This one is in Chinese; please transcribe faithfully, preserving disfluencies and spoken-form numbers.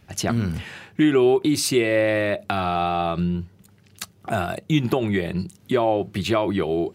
这样，嗯、例如一些呃呃运动员要比较有